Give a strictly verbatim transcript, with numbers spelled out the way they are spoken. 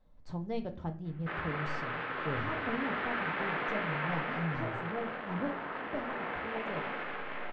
从那个团体里面脱身，他没有办法给你正能量，嗯、他只会你会被他们拖着